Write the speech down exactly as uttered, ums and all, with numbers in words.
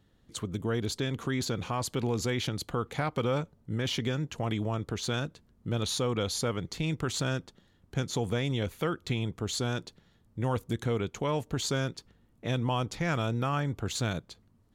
With the greatest increase in hospitalizations per capita, Michigan twenty-one percent, Minnesota seventeen percent, Pennsylvania thirteen percent, North Dakota twelve percent, and Montana nine percent.